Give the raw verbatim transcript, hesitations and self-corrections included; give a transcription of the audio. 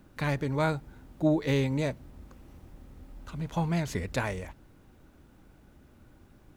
กลายเป็นว่ากูเองเนี่ยทำให้พ่อแม่เสียใจอ่ะ